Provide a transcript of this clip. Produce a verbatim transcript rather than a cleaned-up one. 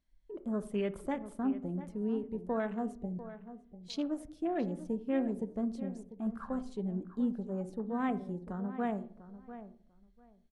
Ilse had set something to eat before her husband. She was curious to hear his adventures and questioned him eagerly as to why he had gone away.